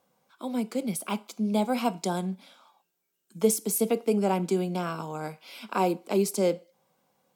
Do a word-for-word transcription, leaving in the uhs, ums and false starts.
oh my goodness, I could never have done this specific thing that I'm doing now. Or I, I used to